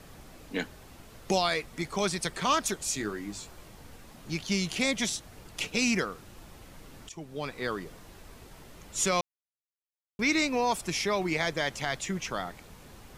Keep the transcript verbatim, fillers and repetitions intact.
Yeah. But because it's a concert series, you, you can't just cater to one area. So, leading off the show, we had that tattoo track.